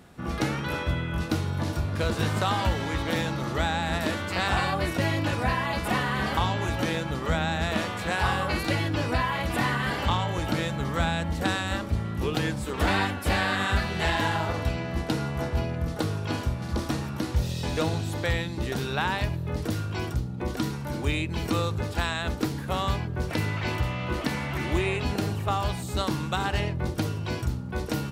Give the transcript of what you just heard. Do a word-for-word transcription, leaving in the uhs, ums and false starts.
Cause it's always been the right time. Always been the right time. Always been the right time. Always been the right time. Always been the right time. Well, it's the right time now. Don't spend your life waiting for the time to come, waiting for somebody